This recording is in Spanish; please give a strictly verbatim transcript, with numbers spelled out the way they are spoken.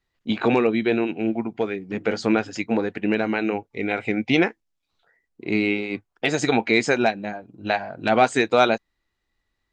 y cómo lo viven un, un grupo de, de personas así como de primera mano en Argentina. Eh, es así como que esa es la, la, la, la base de todas las